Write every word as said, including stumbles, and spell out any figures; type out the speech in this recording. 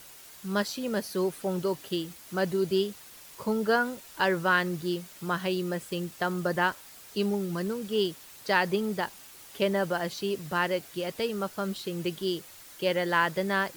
ꯃꯁꯤꯃꯁꯨ ꯐꯣꯡꯗꯣꯛꯈꯤ ꯃꯗꯨꯗꯤ ꯈꯨꯡꯒꯪ ꯑꯔꯕꯥꯟꯒꯤ ꯃꯍꯩ ꯃꯁꯤꯡ ꯇꯝꯕꯗ ꯏꯃꯨꯡ ꯃꯅꯨꯡꯒꯤ ꯆꯥꯗꯤꯡꯗ ꯈꯦꯟꯅꯕ ꯑꯁꯤ ꯚꯥꯔꯠꯀꯤ ꯑꯇꯩ ꯃꯐꯝꯁꯤꯡꯗꯒꯤ ꯀꯦꯔꯥꯂꯥꯗꯅ